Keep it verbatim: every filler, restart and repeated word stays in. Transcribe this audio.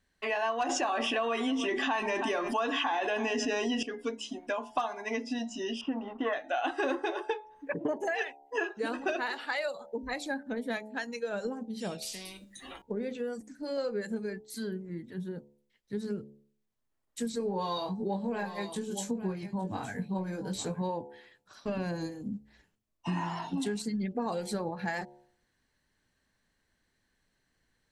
原来我小时候我一直看着点播台的那些一直不停的放的那个剧集是你点的。对，然后还还有我还是很喜欢看那个蜡笔小新，我就觉得特别特别治愈，就是就是就是我我后来就是出国以后嘛，然后有的时候很嗯就是心情不好的时候，我还